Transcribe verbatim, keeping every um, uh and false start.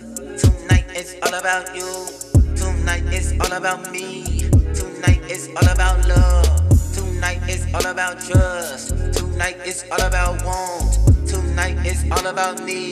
Tonight it's all about you. Tonight it's all about me. Tonight it's all about love. Tonight it's all about trust. Tonight it's all about want. Tonight it's all about need.